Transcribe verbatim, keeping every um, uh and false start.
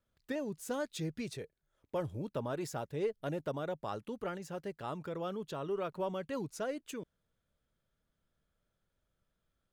તે ઉત્સાહ ચેપી છે! પણ હું તમારી સાથે અને તમારા પાલતુ પ્રાણી સાથે કામ કરવાનું ચાલુ રાખવા માટે ઉત્સાહિત છું.